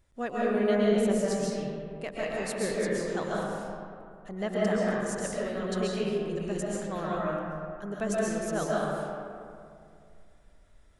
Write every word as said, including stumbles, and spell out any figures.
White Woman in necessity, get back your spirits and your health. And never doubt that the step you are now taking will be the best for Clara, and the best for yourself.